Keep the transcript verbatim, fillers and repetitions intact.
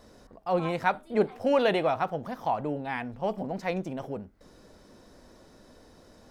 เอาอย่างนี้ครับหยุดพูดเลยดีกว่าครับผมแค่ขอดูงานเพราะว่าผมต้องใช้จริงๆนะคุณ